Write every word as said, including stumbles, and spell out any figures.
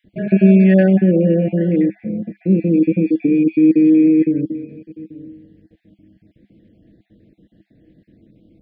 يوم